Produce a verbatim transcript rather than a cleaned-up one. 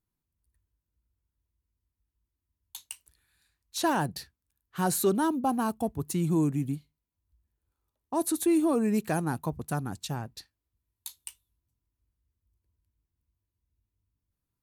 Chad ha so na mba na-akọpụta ihe oriri? Ọtụtụ ihe oriri ka a na-akọpụta na Chad.